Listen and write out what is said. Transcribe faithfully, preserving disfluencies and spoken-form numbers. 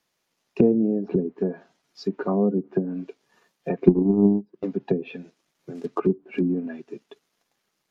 Ten years later, Segal returned at Louis' invitation when the group reunited.